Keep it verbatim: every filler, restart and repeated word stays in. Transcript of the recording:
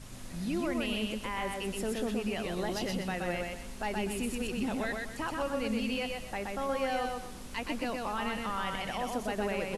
You were named as a social media legend, by the way, by the C-Suite Network, Top Women in Media by Folio. I could go on and on, and also, by the way,